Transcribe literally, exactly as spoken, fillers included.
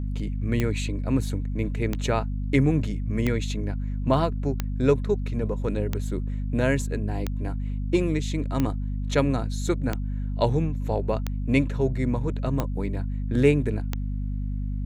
ꯃꯤꯑꯣꯏꯁꯤꯡ ꯑꯃꯁꯨꯡ ꯅꯤꯡꯊꯦꯝꯆꯥ ꯏꯃꯨꯡꯒꯤ ꯃꯤꯑꯣꯏꯁꯤꯡꯅ ꯃꯍꯥꯛꯄꯨ ꯂꯧꯊꯣꯛꯈꯤꯅꯕ ꯍꯣꯠꯅꯔꯕꯁꯨ ꯅꯔꯁ ꯅꯥꯌꯛꯅ ꯏꯪ ꯂꯤꯁꯤꯡ ꯑꯃ ꯆꯝꯉꯥ ꯁꯨꯞꯅ ꯑꯍꯨꯝ ꯐꯥꯎꯕ ꯅꯤꯡꯊꯧꯒꯤ ꯃꯍꯨꯠ ꯑꯃ ꯑꯣꯏꯅ ꯂꯦꯡꯗꯅ